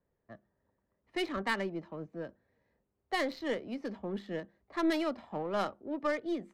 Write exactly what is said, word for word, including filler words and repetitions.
非常大的一笔投资。但是与此同时，他们又投了 Uber Eats